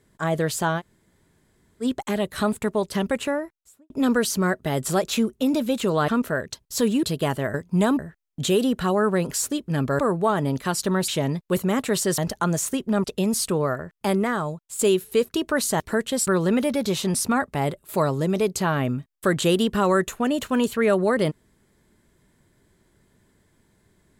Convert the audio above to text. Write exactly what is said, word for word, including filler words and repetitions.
either side. Sleep at a comfortable temperature? Sleep Number smart beds let you individualize comfort, so you together number. J D Power ranks Sleep Number number one in customer satisfaction with mattresses on the Sleep Number in-store. And now, save fifty percent purchase for limited edition smart bed for a limited time. For J D Power twenty twenty-three award in